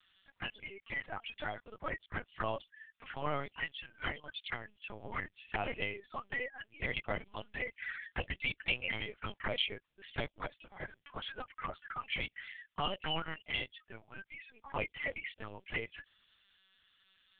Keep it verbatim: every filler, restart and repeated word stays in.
As he gets out to drive for the Blades Grimstrolls, the following tension very much turns towards Saturday, Sunday, and the early part of Monday, as the deepening area of low pressure to the southwest of Ireland pushes up across the country. On its northern edge, there will be some quite heavy snow in places.